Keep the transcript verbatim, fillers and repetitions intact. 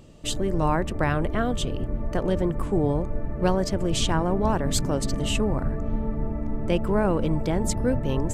Actually large brown algae that live in cool, relatively shallow waters close to the shore. They grow in dense groupings